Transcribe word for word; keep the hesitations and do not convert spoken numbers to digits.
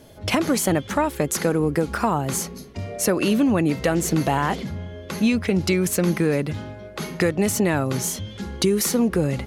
ten percent of profits go to a good cause. So even when you've done some bad, you can do some good. Goodness knows. Do some good.